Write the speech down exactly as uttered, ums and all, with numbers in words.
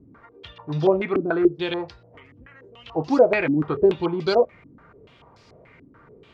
un buon libro da leggere, oppure avere molto tempo libero